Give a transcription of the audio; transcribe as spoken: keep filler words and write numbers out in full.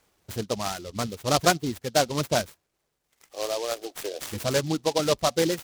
pues él toma los mandos. Hola Francis, ¿qué tal? ¿Cómo estás? Hola, buenas noches. Que sales muy poco en los papeles,